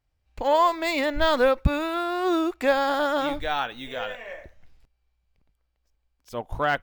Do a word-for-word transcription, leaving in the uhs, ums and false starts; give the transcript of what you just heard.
Pour me another Buka. You got it. You got yeah. it. So crack